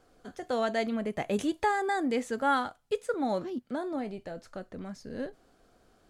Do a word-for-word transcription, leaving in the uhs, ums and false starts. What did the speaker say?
ちょっと話題にも出たエディターなんですが、いつも何のエディターを使ってます？はい、